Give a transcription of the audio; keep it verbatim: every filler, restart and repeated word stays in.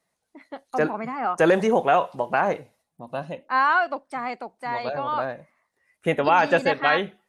จะบอกไม่ได้หรอจะเล่มที่หกแล้วบอกได้บอกได้อ้าวตกใจตกใจก็เพียงแต่ว่าจะเสร็จไหม